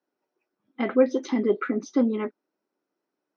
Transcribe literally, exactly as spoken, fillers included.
Edwards attended Princeton University.